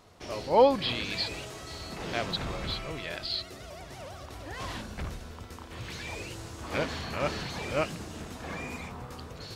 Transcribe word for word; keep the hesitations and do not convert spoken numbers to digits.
Oh, oh, jeez. That was close. Oh, yes. Uh, uh, uh.